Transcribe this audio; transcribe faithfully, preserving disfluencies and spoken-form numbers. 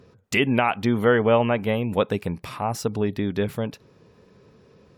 did not do very well in that game, what they can possibly do different.